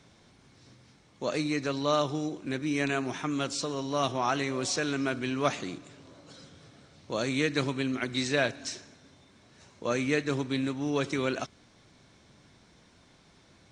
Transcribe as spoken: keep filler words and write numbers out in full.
وأيد الله نبينا محمد صلى الله عليه وسلم بالوحي، وأيده بالمعجزات، وأيده بالنبوة والأخلاق.